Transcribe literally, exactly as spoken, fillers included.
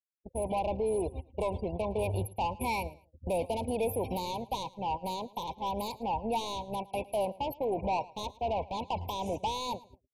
อำเภอบอระบือรวมถึงโรงเรียนอีกสองแห่งโดยเจ้าหน้าที่ได้สูบน้ำจากหนองน้ำสาธารณะหนองยางนำไปเติมเข้าสู่บ่อพักกระโดดน้ำประปาหมู่บ้าน